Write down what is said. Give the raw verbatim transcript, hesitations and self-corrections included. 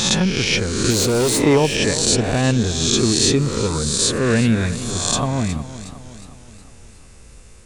Temperature preserves the objects abandoned to its influence for any length of time.